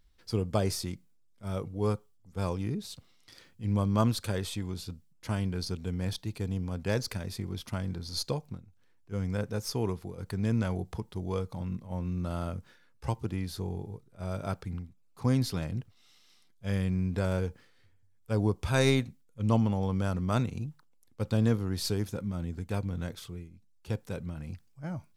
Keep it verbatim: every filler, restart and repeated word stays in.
sort of basic uh, work values. In my mum's case, she was a, trained as a domestic, and in my dad's case, he was trained as a stockman, doing that that sort of work. And then they were put to work on on uh, properties or uh, up in Queensland, and uh, they were paid a nominal amount of money, but they never received that money. The government actually kept that money. Wow.